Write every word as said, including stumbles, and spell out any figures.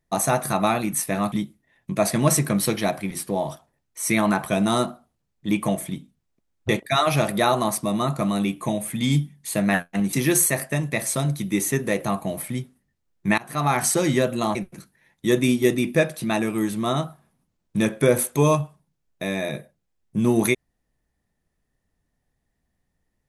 passer à travers les différents conflits. Parce que moi, c'est comme ça que j'ai appris l'histoire. C'est en apprenant les conflits. Que quand je regarde en ce moment comment les conflits se manifestent, c'est juste certaines personnes qui décident d'être en conflit. Mais à travers ça, il y a de l'entraide. Il y a des, il y a des peuples qui, malheureusement, ne peuvent pas euh, nourrir